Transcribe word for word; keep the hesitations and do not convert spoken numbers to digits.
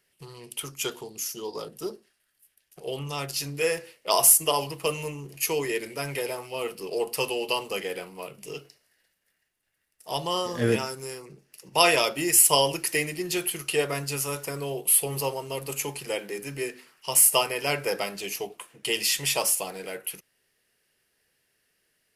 hmm, Türkçe konuşuyorlardı. Onun haricinde ya aslında Avrupa'nın çoğu yerinden gelen vardı. Orta Doğu'dan da gelen vardı. Ama Evet. yani bayağı bir sağlık denilince Türkiye bence zaten o son zamanlarda çok ilerledi. Bir hastaneler de bence çok gelişmiş hastaneler